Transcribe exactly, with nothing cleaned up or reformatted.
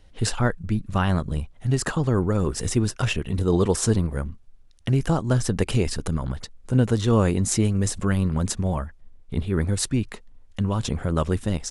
His heart beat violently, and his color rose as he was ushered into the little sitting room, and he thought less of the case at the moment than of the joy in seeing Miss Vrain once more, in hearing her speak, and watching her lovely face.